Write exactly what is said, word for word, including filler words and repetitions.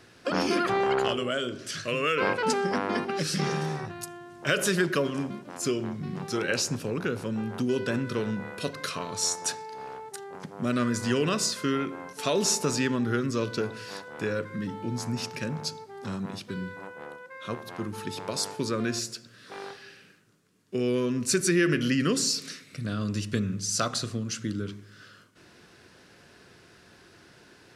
Hallo Welt. Hallo Welt. Herzlich willkommen zum, zur ersten Folge vom Duodendron Podcast. Mein Name ist Jonas, für, falls das jemand hören sollte, der uns nicht kennt. Ähm, ich bin hauptberuflich Bassposaunist und sitze hier mit Linus. Genau, und ich bin Saxophonspieler.